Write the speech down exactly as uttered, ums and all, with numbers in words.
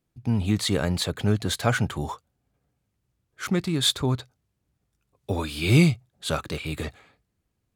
Dann hielt sie ein zerknülltes Taschentuch. »Schmidti ist tot.« »Oh je«, sagte Hegel.